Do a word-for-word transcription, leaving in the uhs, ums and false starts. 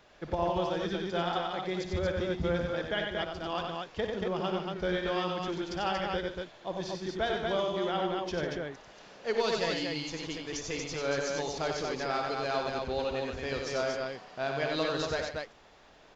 The bowlers, they did it uh, against Perth in Perth, and they backed up tonight, kept them to one hundred thirty-nine, which was a target that, that obviously if you batted well, you were able to achieve. It was, yeah, you need to keep this team to a small total. We know how good they are with the ball and in the field, so uh, we had a lot of respect